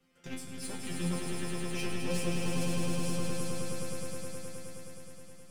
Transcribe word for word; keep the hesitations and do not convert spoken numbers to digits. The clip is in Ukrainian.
тридцать відсотків